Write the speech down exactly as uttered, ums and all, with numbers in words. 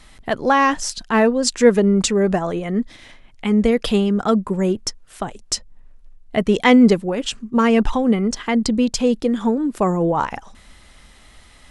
At last I was driven to rebellion, and there came a great fight, at the end of which my opponent had to be taken home for a while.